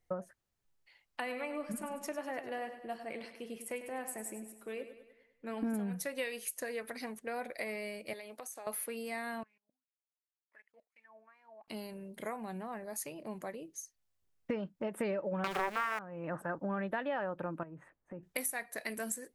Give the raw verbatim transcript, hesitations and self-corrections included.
A mí me gustan mucho los, de- los, los, de- los que dijiste ahorita de Assassin's Creed. Me gusta Mm, mucho. Yo he visto, yo por ejemplo, eh, el año pasado fui a en Roma, ¿no? Algo así, o en París. sí, eh, sí, uno en Roma, eh, o sea, uno en Italia y otro en París, sí. Exacto. Entonces